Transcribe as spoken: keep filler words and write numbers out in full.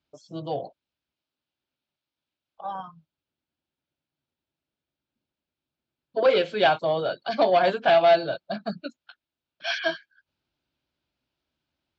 思路。啊，我也是亚洲人，我还是台湾人。